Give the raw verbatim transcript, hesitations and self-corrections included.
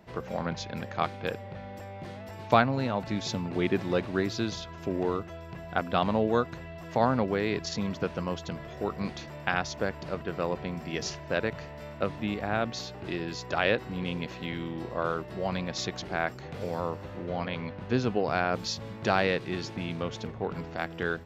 performance in the cockpit. Finally, I'll do some weighted leg raises for abdominal work. Far and away, it seems that the most important aspect of developing the aesthetic of the abs is diet, meaning if you are wanting a six-pack or wanting visible abs, diet is the most important factor